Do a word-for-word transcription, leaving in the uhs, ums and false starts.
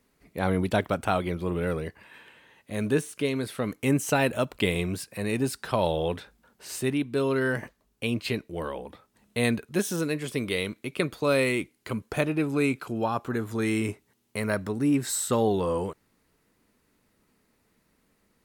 I mean, we talked about tile games a little bit earlier. And this game is from Inside Up Games, and it is called City Builder Ancient World. And this is an interesting game. It can play competitively, cooperatively, and I believe solo.